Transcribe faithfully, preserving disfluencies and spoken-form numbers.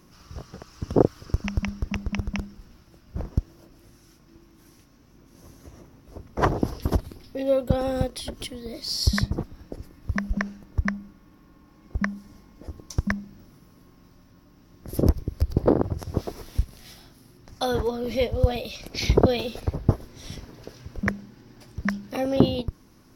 We're going to do this. Oh, wait, wait, wait. Let me